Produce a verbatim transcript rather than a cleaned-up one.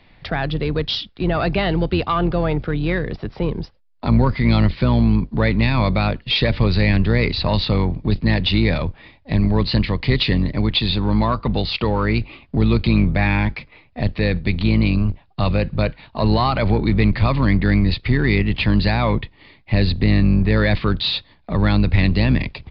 tragedy, which, you know, again, will be ongoing for years, it seems. I'm working on a film right now about Chef Jose Andres, also with Nat Geo and World Central Kitchen, which is a remarkable story. We're looking back at the beginning of it, but a lot of what we've been covering during this period, it turns out, has been their efforts around the pandemic.